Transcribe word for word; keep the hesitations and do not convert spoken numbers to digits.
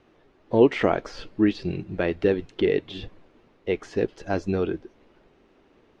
All tracks written by David Gedge, except as noted.